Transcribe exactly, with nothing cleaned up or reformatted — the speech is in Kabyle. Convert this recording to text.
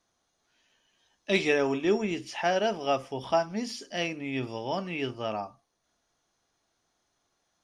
Agrawliw yettḥarab ɣef uxxam-is ayen yebɣun yeḍra.